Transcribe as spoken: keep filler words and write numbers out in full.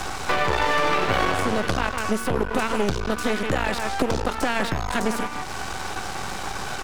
C'est notre acte, mais sans le parler. Notre héritage que l'on partage, gravé sur